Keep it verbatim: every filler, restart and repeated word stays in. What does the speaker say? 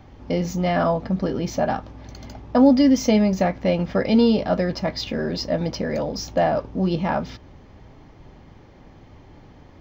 is now completely set up. And we'll do the same exact thing for any other textures and materials that we have.